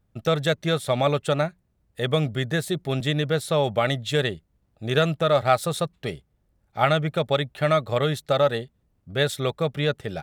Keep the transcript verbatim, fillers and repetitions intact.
ଅନ୍ତର୍ଜାତୀୟ ସମାଲୋଚନା ଏବଂ ବିଦେଶୀ ପୁଞ୍ଜିନିବେଶ ଓ ବାଣିଜ୍ୟରେ ନିରନ୍ତର ହ୍ରାସ ସତ୍ତ୍ୱେ ଆଣବିକ ପରୀକ୍ଷଣ ଘରୋଇ ସ୍ତରରେ ବେଶ୍ ଲୋକପ୍ରିୟ ଥିଲା ।